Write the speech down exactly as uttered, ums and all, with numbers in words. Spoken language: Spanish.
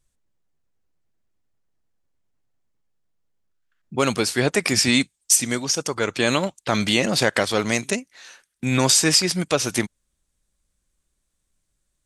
Bueno, pues fíjate que sí, sí me gusta tocar piano también, o sea, casualmente. No sé si es mi pasatiempo